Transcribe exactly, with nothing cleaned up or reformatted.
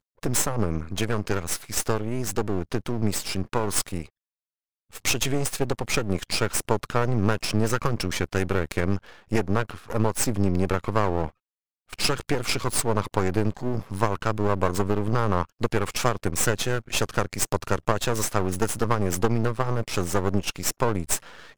Tym samym dziewiąty raz w historii zdobyły tytuł mistrzyń Polski. W przeciwieństwie do poprzednich trzech spotkań mecz nie zakończył się tiebreakiem, jednak emocji w nim nie brakowało. W trzech pierwszych odsłonach pojedynku walka była bardzo wyrównana. Dopiero w czwartym secie siatkarki z Podkarpacia zostały zdecydowanie zdominowane przez zawodniczki z Polic